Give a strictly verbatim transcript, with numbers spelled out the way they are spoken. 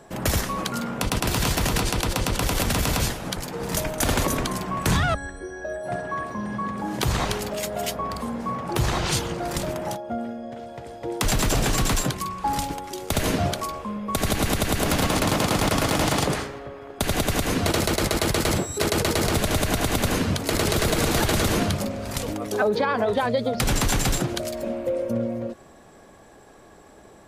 Đầu ra, đầu ra cho chú.